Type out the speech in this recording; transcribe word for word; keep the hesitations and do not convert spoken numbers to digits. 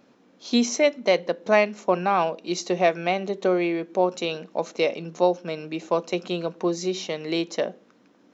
He said that the plan for now is to have mandatory reporting of their involvement before taking a position later